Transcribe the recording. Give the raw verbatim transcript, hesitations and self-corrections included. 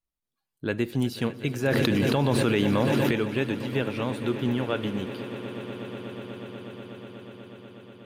La définition exacte du temps d'ensoleillement fait l'objet de divergences d'opinions rabbiniques.